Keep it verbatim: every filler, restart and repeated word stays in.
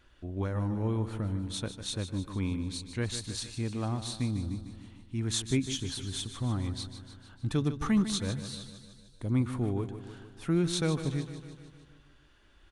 where on royal thrones sat the seven queens, dressed as he had last seen them, he was speechless with surprise, until the princess, coming forward, threw herself at his